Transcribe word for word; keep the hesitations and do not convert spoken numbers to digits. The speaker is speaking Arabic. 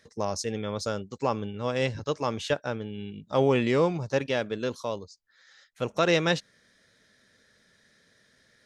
تطلع سينما مثلا، تطلع من هو ايه، هتطلع من الشقة من اول اليوم هترجع بالليل خالص. فالقرية ماشية.